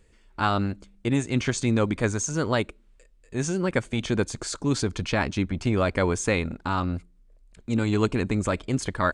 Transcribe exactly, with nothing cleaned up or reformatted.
Um, it is interesting though, because this isn't like this isn't like a feature that's exclusive to ChatGPT, like I was saying. Um, you know, you're looking at things like Instacart.